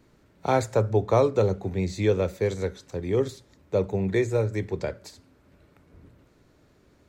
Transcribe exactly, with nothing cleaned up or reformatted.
Ha estat vocal de la Comissió d'Afers Exteriors del Congrés dels Diputats.